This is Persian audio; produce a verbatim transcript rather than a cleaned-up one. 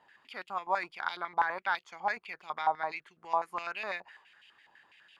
کتابایی که الان برای بچه‌های کتاب اولی تو بازاره